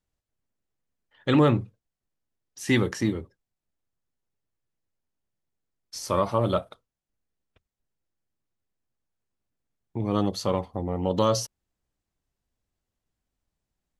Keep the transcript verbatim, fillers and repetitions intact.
المهم، سيبك سيبك. الصراحة لا. ولا انا بصراحة، ما الموضوع